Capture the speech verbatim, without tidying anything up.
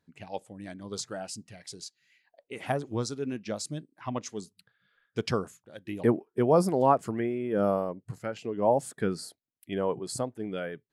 in California. I know this grass in Texas. It has, was it an adjustment? How much was the turf a deal? It, it wasn't a lot for me, uh, professional golf, because, you know, it was something that I